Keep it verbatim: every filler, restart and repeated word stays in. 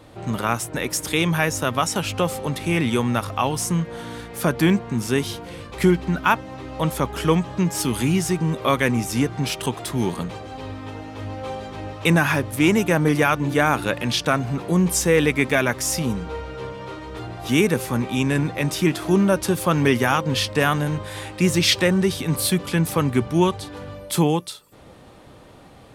rasten extrem heißer Wasserstoff und Helium nach außen, verdünnten sich, kühlten ab und verklumpten zu riesigen organisierten Strukturen. Innerhalb weniger Milliarden Jahre entstanden unzählige Galaxien. Jede von ihnen enthielt Hunderte von Milliarden Sternen, die sich ständig in Zyklen von Geburt, Tod